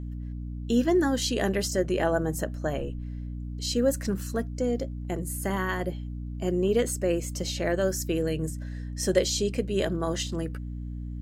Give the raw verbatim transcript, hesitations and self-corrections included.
Even though she understood the elements at play, she was conflicted and sad and needed space to share those feelings so that she could be emotionally